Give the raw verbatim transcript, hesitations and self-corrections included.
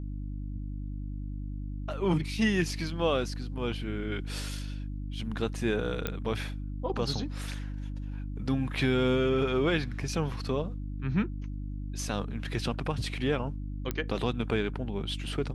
Ah oui, excuse-moi, excuse-moi, je je me grattais, heu, bref, Oh, pas de passons. souci. Donc heu, ouais, j'ai une question pour toi. Mmh mh. C'est un une question un peu particulière, hein. OK. Tu as le droit de ne pas y répondre, heu, si tu le souhaites, hein.